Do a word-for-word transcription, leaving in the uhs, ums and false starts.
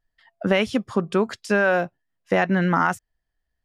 welche Produkte werden in Maß